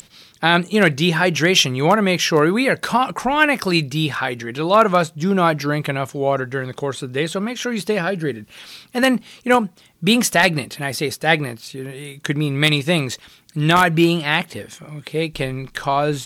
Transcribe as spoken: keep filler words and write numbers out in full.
Um, you know, dehydration. You want to make sure we are co- chronically dehydrated. A lot of us do not drink enough water during the course of the day, so make sure you stay hydrated. And then, you know, being stagnant, and I say stagnant, you know, it could mean many things. Not being active, okay, can cause